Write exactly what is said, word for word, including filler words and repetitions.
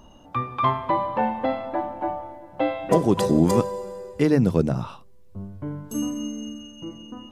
On retrouve Hélène Renard.